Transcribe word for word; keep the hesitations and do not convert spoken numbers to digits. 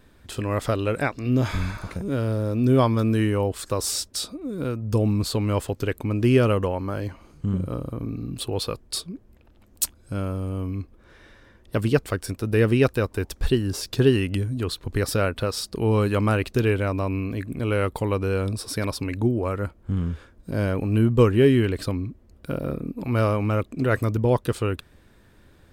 för några fällor än. Mm, okay. uh, nu använder jag oftast uh, de som jag har fått rekommenderade av mig. Mm. Uh, så sätt. Uh, jag vet faktiskt inte. Det jag vet är att det är ett priskrig just på P C R-test. Och jag märkte det redan, eller jag kollade så senast som igår. Mm. Uh, och nu börjar ju liksom, uh, om, jag, om jag räknar tillbaka för